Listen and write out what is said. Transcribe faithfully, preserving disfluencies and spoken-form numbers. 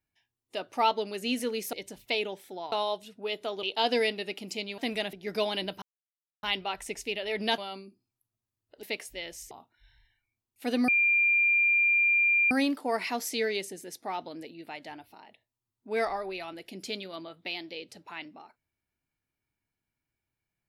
The problem was easily solved. It's a fatal flaw. Solved with a little the other end of the continuum. Nothing gonna, you're going in the pine box six feet. There's nothing to fix this. For the Marine Corps, how serious is this problem that you've identified? Where are we on the continuum of Band-Aid to pine box?